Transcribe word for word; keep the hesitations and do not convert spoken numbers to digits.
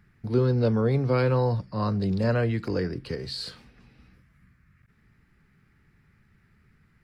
Gluing the marine vinyl on the nano ukulele case.